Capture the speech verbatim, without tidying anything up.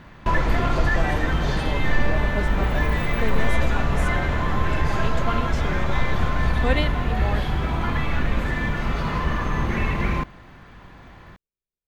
was my biggest episode of twenty twenty-two. Couldn't be more